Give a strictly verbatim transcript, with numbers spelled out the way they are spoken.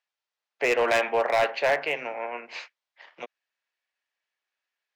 pero la emborracha que no...